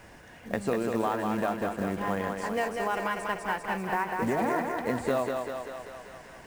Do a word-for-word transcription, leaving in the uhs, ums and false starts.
And so there's a lot of need out there for new plants. I've noticed a lot of my stuff's not coming back this year. Yeah, and so